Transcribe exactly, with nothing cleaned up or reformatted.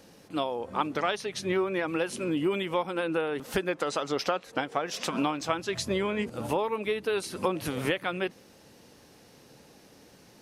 No, am dreißigsten Juni, am letzten Juni-Wochenende, findet das also statt. Nein, falsch, zum neunundzwanzigsten Juni. Worum geht es und wer kann mit?